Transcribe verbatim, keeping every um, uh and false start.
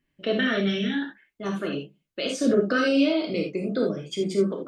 Cái bài này á là phải vẽ sơ đồ cây ấy để tính tuổi, trừ trừ cộng